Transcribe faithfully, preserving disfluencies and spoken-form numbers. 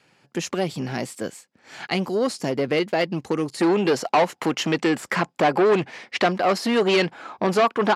Besprechen heißt es. Ein Großteil der weltweiten Produktion des Aufputschmittels Captagon stammt aus Syrien und sorgt unter